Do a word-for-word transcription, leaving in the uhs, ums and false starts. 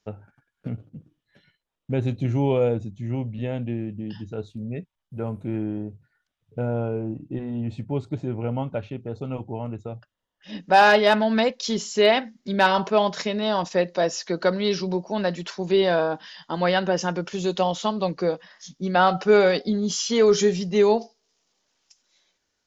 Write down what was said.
Mais c'est toujours, euh, c'est toujours bien de, de, de s'assumer. Donc, euh, euh, et je suppose que c'est vraiment caché, personne n'est au courant de ça. Bah, il y a mon mec qui sait. Il m'a un peu entraîné en fait parce que comme lui il joue beaucoup, on a dû trouver euh, un moyen de passer un peu plus de temps ensemble. Donc, euh, il m'a un peu euh, initié aux jeux vidéo.